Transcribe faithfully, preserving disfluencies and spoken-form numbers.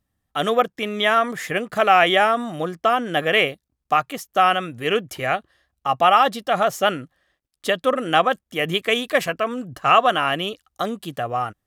अनुवर्तिन्यां शृङ्खलायां मुल्तान् नगरे पाकिस्तानं विरुद्ध्य अपराजितः सन् चतुर्नवत्यधिकैकशतं धावनानि अङ्कितवान्।